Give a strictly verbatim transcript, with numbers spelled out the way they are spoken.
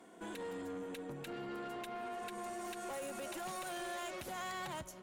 Why you be doing like that?